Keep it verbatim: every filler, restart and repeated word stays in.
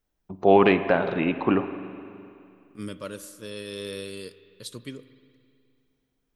Pobre y tan ridículo. Me parece estúpido.